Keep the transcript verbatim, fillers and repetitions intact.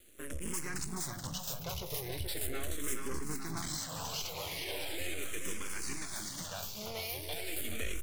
Είμαι ο Γιάννης Πρόπαρχος. Κάθε πρωί ξυπνάω και με το ένα. Λέγεται το μαγαζί με καλή δουλειά. Ναι.